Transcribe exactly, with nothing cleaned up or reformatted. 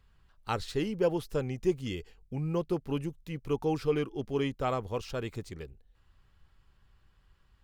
আর সেই ব্যবস্থা নিতে গিয়ে উন্নত প্রযুক্তি প্রকৌশলের ওপরেই তাঁরা ভরসা রেখেছিলেন